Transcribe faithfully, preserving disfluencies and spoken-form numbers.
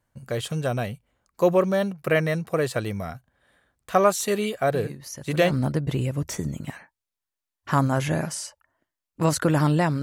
गायसनजानाय government Brennan फरायसालिमा, थालास्सेरी आरो जिदाइन... lämnade brev och tidningar. Hanna rös. Vad skulle han lämna?